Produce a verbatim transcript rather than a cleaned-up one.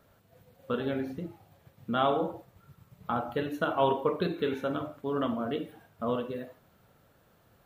ಪರಿಗಣಿಸಿ ನಾವು ಆ ಕೆಲಸ ಅವ್ರು ಕೊಟ್ಟಿದ್ದ ಕೆಲಸನ ಪೂರ್ಣ ಮಾಡಿ ಅವ್ರಿಗೆ